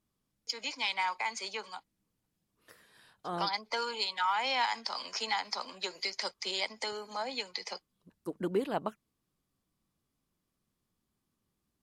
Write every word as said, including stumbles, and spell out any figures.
Chưa biết ngày nào các anh sẽ dừng ạ. Ờ... Còn anh Tư thì nói anh Thuận khi nào anh Thuận dừng tuyệt thực thì anh Tư mới dừng tuyệt thực. Cũng được biết là bắt